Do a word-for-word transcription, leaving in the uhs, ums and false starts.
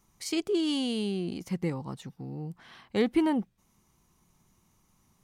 씨디 세대여가지고 엘피는